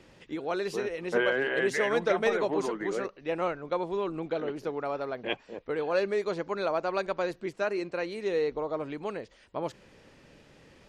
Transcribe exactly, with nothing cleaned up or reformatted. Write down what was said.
Igual en ese, en ese, eh, en ese en momento el médico fútbol, puso... puso digo, ¿eh? Ya no, en un campo de fútbol nunca lo he visto con una bata blanca. Pero igual el médico se pone la bata blanca para despistar y entra allí y le coloca los limones. Vamos...